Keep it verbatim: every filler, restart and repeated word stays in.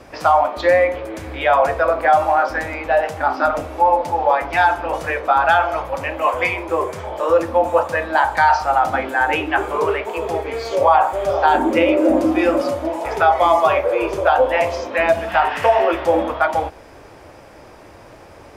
Soundcheck, y ahorita lo que vamos a hacer es ir a descansar un poco, bañarnos, prepararnos, ponernos lindos. Todo el combo está en la casa, las bailarinas, todo el equipo visual, está Damon Fields, está Papa y Fista, Next Step, está todo el combo, está con